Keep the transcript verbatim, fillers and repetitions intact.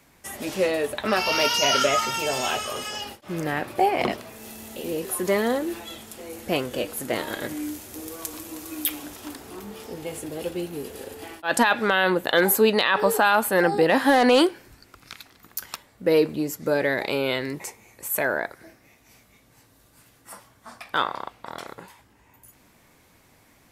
because I'm not gonna make chatterback if you don't like them. Not bad. Eggs are done. Pancakes are done. This better be good. I topped mine with unsweetened applesauce and a bit of honey. Babe used butter and syrup. Aww.